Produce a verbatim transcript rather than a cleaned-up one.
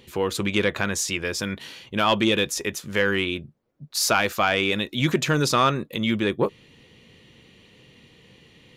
For so we get to kind of see this, and you know, albeit it's it's very sci-fi, and it, you could turn this on and you'd be like, what?